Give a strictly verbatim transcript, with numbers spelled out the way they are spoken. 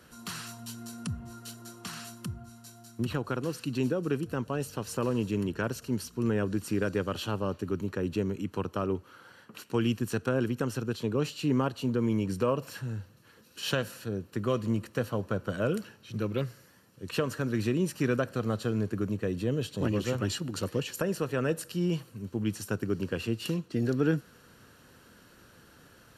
Michał Karnowski, dzień dobry, witam Państwa w salonie dziennikarskim wspólnej audycji Radia Warszawa, tygodnika Idziemy i portalu w polityce kropka p l. Witam serdecznie gości. Marcin Dominik-Zdort, szef tygodnik T V P kropka p l. Dzień dobry. Ksiądz Henryk Zieliński, redaktor naczelny tygodnika Idziemy. Szczęść Boże. Państwu, Bóg zapłać. Stanisław Janecki, publicysta tygodnika Sieci. Dzień dobry.